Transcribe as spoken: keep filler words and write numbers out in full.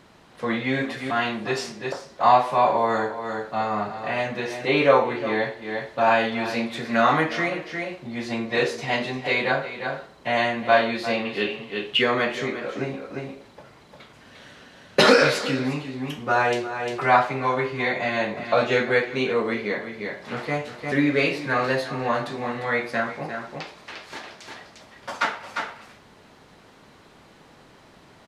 for you to find this this alpha or uh, and this theta over here by using trigonometry, using this tangent theta, and by using it geometrically, excuse me, by graphing over here and algebraically over here. Okay, three ways. Now let's move on to one more example.